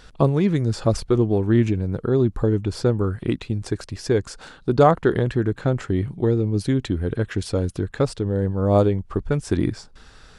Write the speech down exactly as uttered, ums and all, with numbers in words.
On leaving this hospitable region in the early part of December eighteen sixty-six, the doctor entered a country where the Mazutu had exercised their customary marauding propensities.